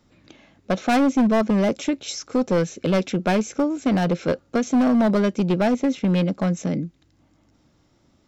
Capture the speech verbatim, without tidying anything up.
But fires involving electric scooters, electric bicycles and other personal mobility devices remain a concern.